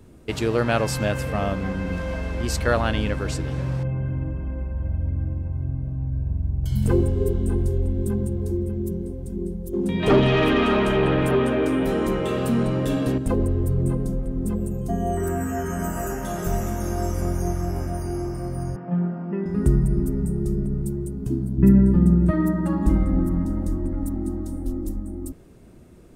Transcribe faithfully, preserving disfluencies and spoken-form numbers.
A jeweler metalsmith from East Carolina University.